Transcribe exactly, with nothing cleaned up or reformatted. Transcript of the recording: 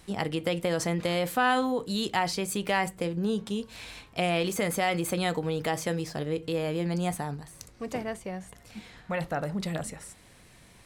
arquitecta y docente de FADU, y a Jessica Stepnicki, eh, licenciada en Diseño de Comunicación Visual. Eh, bienvenidas a ambas. Muchas gracias. Buenas tardes, muchas gracias.